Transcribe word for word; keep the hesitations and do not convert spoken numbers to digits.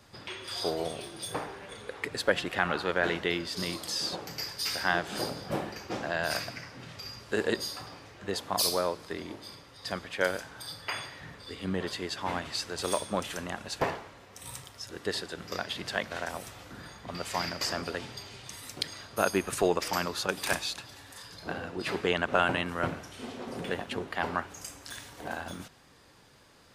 for especially cameras with L E Ds needs to have uh, it, this part of the world, the temperature, the humidity is high, so there's a lot of moisture in the atmosphere, so the Dissident will actually take that out on the final assembly. That'll be before the final soak test, uh, which will be in a burn-in room, the actual camera. Um,